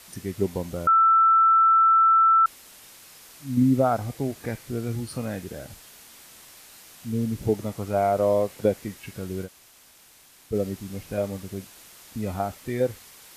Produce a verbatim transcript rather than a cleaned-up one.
cikkek jobban be. Mi várható kétezer-huszonegyre? Nőni fognak az árak, vetítsük előre. Például, amit így most elmondok, hogy mi a háttér.